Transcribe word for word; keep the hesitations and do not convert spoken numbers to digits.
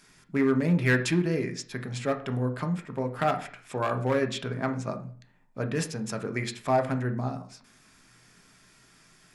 We remained here two days to construct a more comfortable craft for our voyage to the Amazon, a distance of at least five hundred miles.